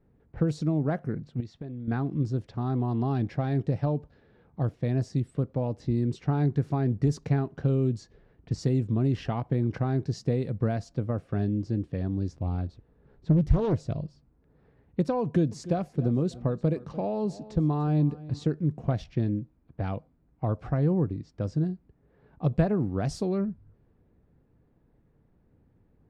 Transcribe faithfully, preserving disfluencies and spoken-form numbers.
personal records. We spend mountains of time online trying to help our fantasy football teams, trying to find discount codes to save money shopping, trying to stay abreast of our friends and families' lives. So we tell ourselves, it's all good stuff for the most part, but it calls to mind a certain question about our priorities, doesn't it? A better wrestler